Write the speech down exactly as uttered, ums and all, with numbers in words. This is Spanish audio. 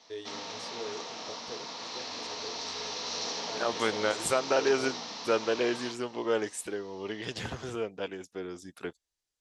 Eh, yo no soy un pantero, ya no sé qué No, pues no, sandalias, sandalias es irse un poco al extremo, porque yo no uso sandalias, pero sí prefiero.